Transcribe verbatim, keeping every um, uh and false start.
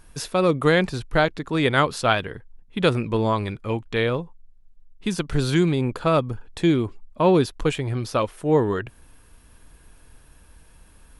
This fellow Grant is practically an outsider. He doesn't belong in Oakdale. He's a presuming cub, too, always pushing himself forward.